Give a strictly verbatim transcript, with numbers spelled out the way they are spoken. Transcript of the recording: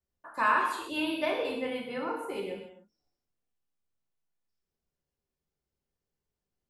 Kart e delivery, viu, meu filho?